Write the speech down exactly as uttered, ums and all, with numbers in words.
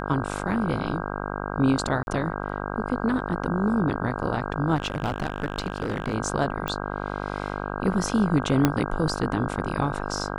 On Friday, mused Arthur, who could not at the moment recollect much about that particular day's letters. It was he who generally posted them for the office.